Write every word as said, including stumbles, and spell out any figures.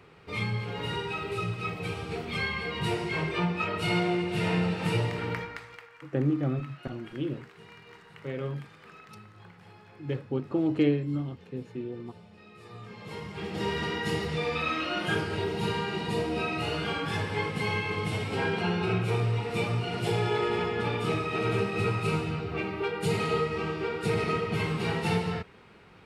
Técnicamente Estados Unidos, pero después como que no, que sí, más.